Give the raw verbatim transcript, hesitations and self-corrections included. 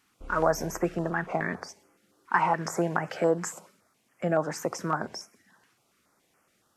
I wasn't speaking to my parents. I hadn't seen my kids in over six months.